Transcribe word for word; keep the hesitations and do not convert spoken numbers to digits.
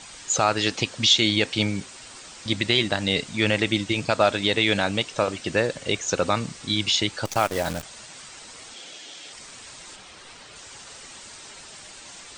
sadece tek bir şeyi yapayım gibi değil de hani yönelebildiğin kadar yere yönelmek tabii ki de ekstradan iyi bir şey katar yani.